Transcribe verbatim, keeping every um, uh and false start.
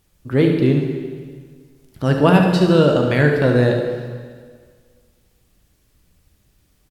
Great, dude. Like, what happened to the America that